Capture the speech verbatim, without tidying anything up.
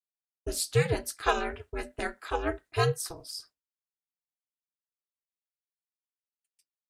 The students colored with their colored pencils.